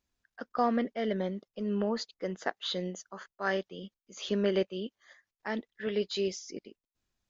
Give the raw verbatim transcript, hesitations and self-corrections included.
A common element in most conceptions of piety is humility and religiosity.